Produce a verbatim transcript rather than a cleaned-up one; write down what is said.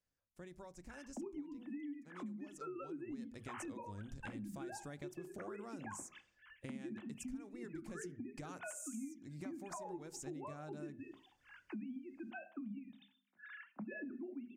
Freddie Peralta kind of disappointing. I mean, it was a one whip against Oakland and five strikeouts with four runs. And it's kind of weird because he got he got four-seamer whiffs and he got uh,